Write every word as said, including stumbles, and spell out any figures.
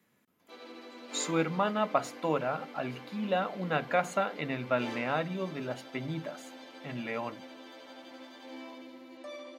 Su hermana Pastora alquila una casa en el balneario de Las Peñitas, en León.